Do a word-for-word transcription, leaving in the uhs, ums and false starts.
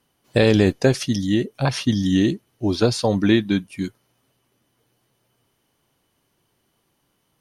Elle est affiliée affiliée aux Assemblées de Dieu.